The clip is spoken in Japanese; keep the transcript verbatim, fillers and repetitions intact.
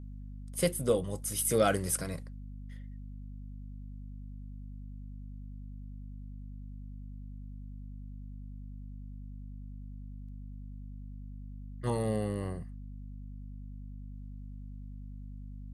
節度を持つ必要があるんですかね。うーん。